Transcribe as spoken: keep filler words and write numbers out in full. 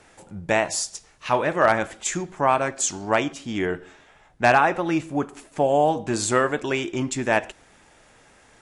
best. However, I have two products right here that I believe would fall deservedly into that